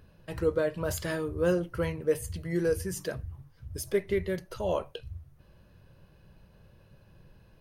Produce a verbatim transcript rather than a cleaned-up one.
Acrobat must have a well-trained vestibular system, the spectator thought.